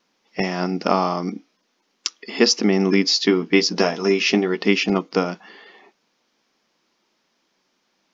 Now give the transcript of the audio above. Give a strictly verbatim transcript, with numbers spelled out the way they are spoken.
and um, histamine leads to vasodilation, irritation of the